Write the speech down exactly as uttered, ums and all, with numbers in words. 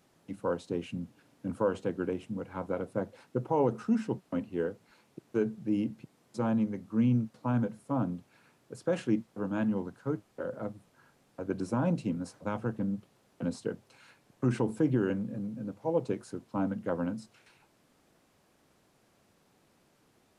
deforestation and forest degradation would have that effect. But Paul, a crucial point here is that the people designing the Green Climate Fund, especially Emmanuel, the co-chair of uh, the design team, the South African minister, a crucial figure in, in, in the politics of climate governance,